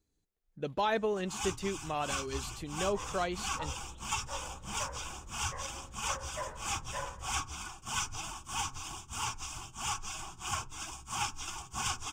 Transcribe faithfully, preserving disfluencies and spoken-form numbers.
The Bible Institute motto is to know Christ and...